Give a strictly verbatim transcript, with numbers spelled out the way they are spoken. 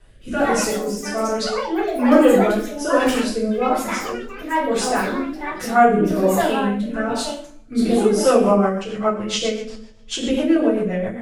He thought his stick was his father's. He wondered what so interesting about the stick, or staff, could hardly be called cane, perhaps, because it was so large and oddly shaped, should be hidden away there.